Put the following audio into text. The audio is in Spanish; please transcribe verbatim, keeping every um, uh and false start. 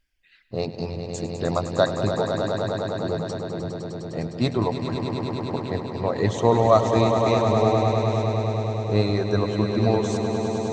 en, en sistemas tácticos, en títulos, porque no es solo así que no, eh, de los últimos